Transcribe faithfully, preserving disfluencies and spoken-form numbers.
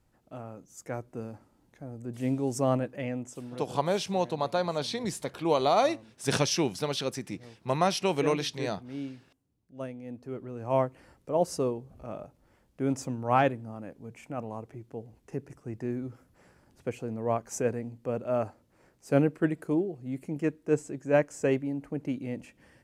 It's got the kind of the jingles on it and some... תוך חמש מאות או מאתיים אנשים הסתכלו עליי, זה חשוב, זה מה שרציתי. ממש לא ולא לשנייה. laying into it really hard, but also uh, doing some writing on it, which not a lot of people typically do, especially in the rock setting, but uh, sounded pretty cool. You can get this exact Sabian twenty inch